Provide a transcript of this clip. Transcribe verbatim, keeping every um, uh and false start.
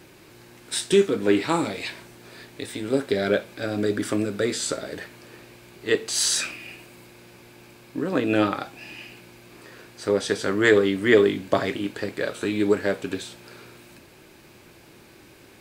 stupidly high. If you look at it, uh, maybe from the bass side, it's really not. So it's just a really, really bitey pickup. So you would have to just